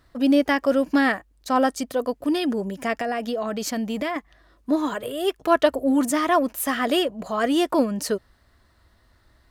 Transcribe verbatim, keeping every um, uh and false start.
अभिनेताका रूपमा चलचित्रको कुनै भूमिकाका लागि अडिसन दिँदा म हरेक पटक ऊर्जा र उत्साहले भरिएको हुन्छु।